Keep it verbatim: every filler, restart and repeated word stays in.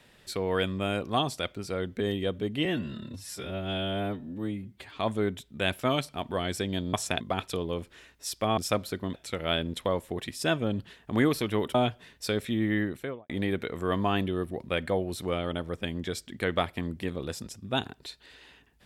saw in the last episode, Birya Begins. Uh, we covered their first uprising and set battle of Sparta, subsequent in twelve forty-seven, and we also talked about, so if you feel like you need a bit of a reminder of what their goals were and everything, just go back and give a listen to that.